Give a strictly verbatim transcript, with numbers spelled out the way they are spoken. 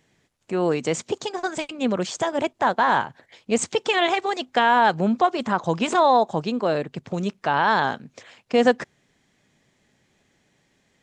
이제 스피킹 선생님으로 시작을 했다가 이게 스피킹을 해보니까 문법이 다 거기서 거긴 거예요. 이렇게 보니까. 그래서